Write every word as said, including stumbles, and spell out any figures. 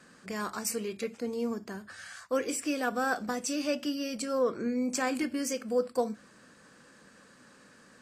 क्या आइसोलेटेड तो नहीं होता। और इसके अलावा बात यह है कि ये जो चाइल्ड अब्यूज एक बहुत कॉम